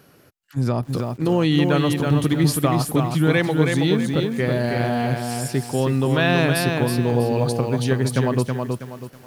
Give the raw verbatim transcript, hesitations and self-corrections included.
Esatto, esatto. Noi, Noi dal nostro punto di vista, vista continueremo, continueremo così, così perché, perché secondo me, secondo, secondo la strategia che stiamo adottando